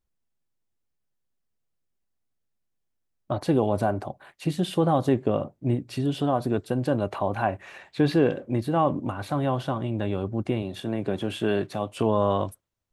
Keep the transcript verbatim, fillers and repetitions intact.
啊，这个我赞同。其实说到这个，你其实说到这个真正的淘汰，就是你知道马上要上映的有一部电影是那个，就是叫做